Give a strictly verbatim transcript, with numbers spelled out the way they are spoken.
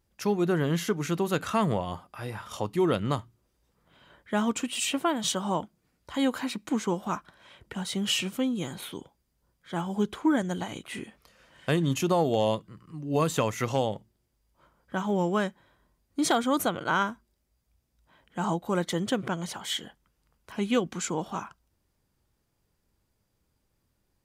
周围的人是不是都在看我啊？哎呀，好丢人呐。然后出去吃饭的时候，他又开始不说话，表情十分严肃，然后会突然的来一句，哎，你知道我我小时候。然后我问，你小时候怎么啦？然后过了整整半个小时，他又不说话。